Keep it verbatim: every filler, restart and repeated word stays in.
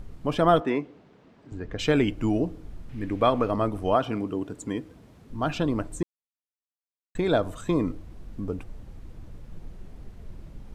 כמו שאמרתי, זה קשה לאיתור, מדובר ברמה גבוהה של מודעות עצמית. מה שאני מציע, להתחיל להבחין